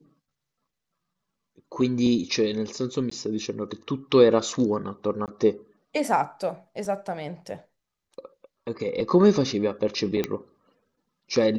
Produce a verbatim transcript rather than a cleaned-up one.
Quindi, cioè, nel senso mi stai dicendo che tutto era suono attorno a te. Esatto, esattamente. Ok, e come facevi a percepirlo? Cioè,